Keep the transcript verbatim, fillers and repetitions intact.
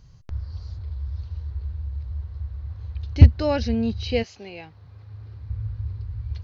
ты тоже нечестная